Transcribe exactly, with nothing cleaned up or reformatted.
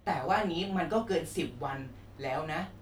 แต่ว่านี้มันก็เกินสิบวันแล้วนะ